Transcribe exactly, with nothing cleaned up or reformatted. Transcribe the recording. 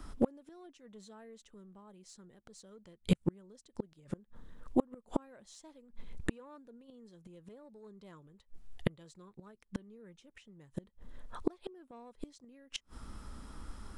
When the villager desires to embody some episode that, if realistically given, would require a setting beyond the means of the available endowment, and does not like the near Egyptian method, let him evolve his near